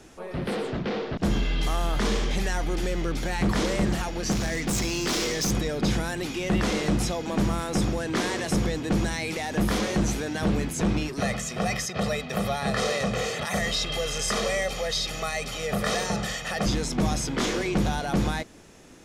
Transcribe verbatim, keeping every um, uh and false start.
Uh, and I remember back when I was thirteen years, still trying to get it in. Told my moms one night I spent the night at a friend's. Then I went to meet Lexi. Lexi played the violin. I heard she was a square, but she might give it out. I just bought some tree, thought I might